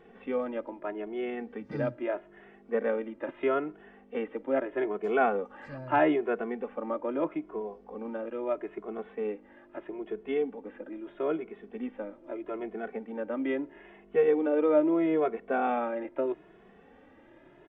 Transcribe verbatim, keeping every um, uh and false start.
y acompañamiento y terapias de rehabilitación eh, se puede realizar en cualquier lado. Claro. Hay un tratamiento farmacológico con una droga que se conoce hace mucho tiempo, que es el Riluzol, y que se utiliza habitualmente en Argentina también, y hay alguna droga nueva que está en Estados Unidos